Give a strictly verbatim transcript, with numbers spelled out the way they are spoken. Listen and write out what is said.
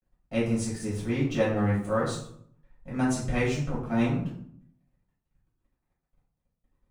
eighteen sixty-three, January first, Emancipation proclaimed.